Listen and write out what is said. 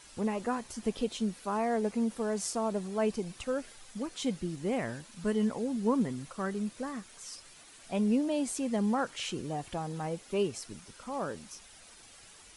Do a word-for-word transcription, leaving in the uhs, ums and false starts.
When I got to the kitchen fire looking for a sod of lighted turf, what should be there but an old woman carding flax? And you may see the marks she left on my face with the cards.